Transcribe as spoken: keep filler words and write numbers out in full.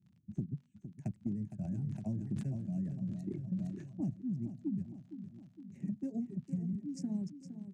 Takdire şayan, alkışa şayan bir şey. Var, zeki bir. Ve o kendini sağ